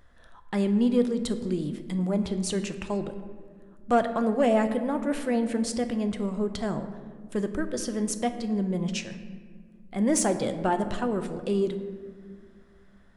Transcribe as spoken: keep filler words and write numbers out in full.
I immediately took leave and went in search of Talbot. But on the way I could not refrain from stepping into a hotel for the purpose of inspecting the miniature. And this I did by the powerful aid